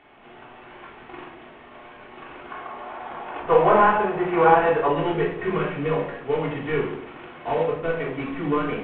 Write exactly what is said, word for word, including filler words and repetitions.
So what happens if you added a little bit too much milk? What would you do? All of a sudden it would be too runny.